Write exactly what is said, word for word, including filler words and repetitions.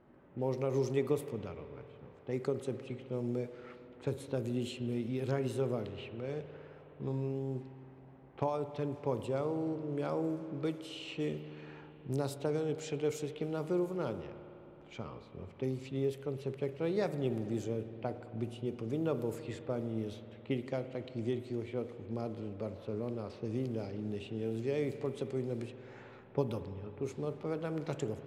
Można różnie gospodarować. W tej koncepcji, którą my przedstawiliśmy i realizowaliśmy, to ten podział miał być nastawiony przede wszystkim na wyrównanie szans. No w tej chwili jest koncepcja, która jawnie mówi, że tak być nie powinno, bo w Hiszpanii jest kilka takich wielkich ośrodków, Madryt, Barcelona, Sewilla, inne się nie rozwijają i w Polsce powinno być podobnie. Otóż my odpowiadamy, dlaczego